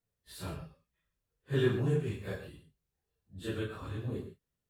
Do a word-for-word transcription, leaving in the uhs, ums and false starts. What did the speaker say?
ଶାଳ ହେଲେ ମୁଁ ଏବେ ଏକାକୀ। ଯେବେ ଘରେ ମୁଁ